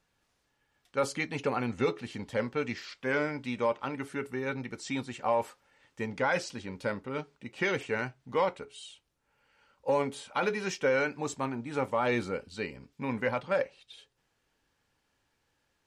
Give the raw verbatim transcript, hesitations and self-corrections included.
Das geht nicht um einen wirklichen Tempel. Die Stellen, die dort angeführt werden, die beziehen sich auf den geistlichen Tempel, die Kirche Gottes. Und alle diese Stellen muss man in dieser Weise sehen. Nun, wer hat recht?